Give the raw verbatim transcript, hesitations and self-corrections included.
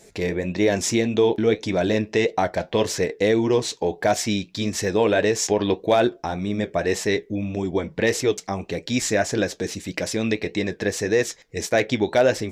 que vendrían siendo lo equivalente a catorce euros o casi quince dólares, por lo cual a mí me parece un muy buen precio, aunque aquí se hace la especificación de que tiene tres C Ds. Está equivocada esa